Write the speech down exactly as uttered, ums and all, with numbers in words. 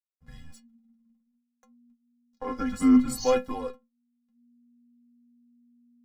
Bees. Just, just my thought.